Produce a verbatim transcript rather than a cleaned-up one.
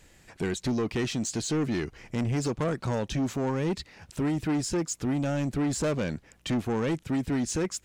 There's two locations to serve you. In Hazel Park, call two four eight, three three six, three nine three seven, two four eight, three three six,